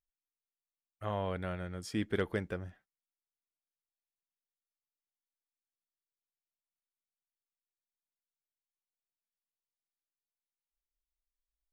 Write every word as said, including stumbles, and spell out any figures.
Oh, no, no, no, sí, pero cuéntame.